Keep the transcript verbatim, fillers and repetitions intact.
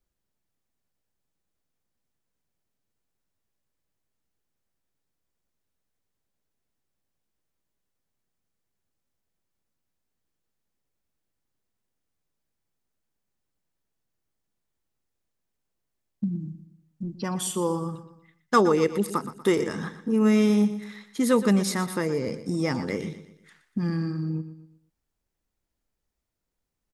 嗯，你这样说，那我也不反对了，因为其实我跟你想法也一样嘞。嗯，